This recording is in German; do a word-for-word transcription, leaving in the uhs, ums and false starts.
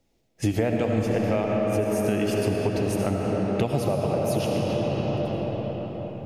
Sie werden doch nicht etwa, setzte ich zum Protest an. Doch es war bereits zu spät.